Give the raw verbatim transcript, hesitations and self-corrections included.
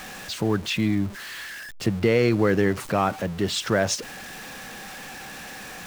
Fast forward to today where they've got a distressed